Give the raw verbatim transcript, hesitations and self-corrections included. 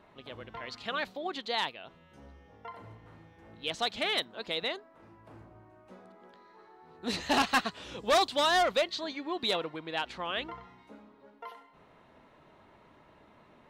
I'm gonna get rid of parries. Can I forge a dagger? Yes, I can! Okay, then. Well, Dwyer, eventually you will be able to win without trying.